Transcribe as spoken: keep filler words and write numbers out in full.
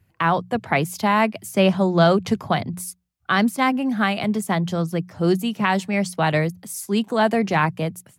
out the price tag, say hello to Quince. I'm snagging high-end essentials like cozy cashmere sweaters, sleek leather jackets,